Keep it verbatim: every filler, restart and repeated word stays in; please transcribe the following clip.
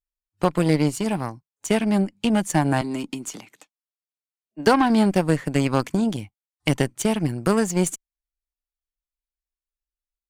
популяризировал термин «эмоциональный интеллект». До момента выхода его книги этот термин был известен